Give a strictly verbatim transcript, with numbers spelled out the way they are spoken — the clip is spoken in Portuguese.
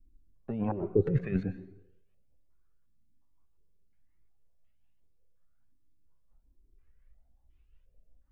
Tenho, com certeza.